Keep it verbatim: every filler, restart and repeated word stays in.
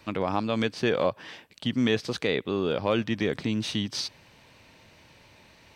og det var ham, der var med til at give dem mesterskabet, holde de der clean sheets.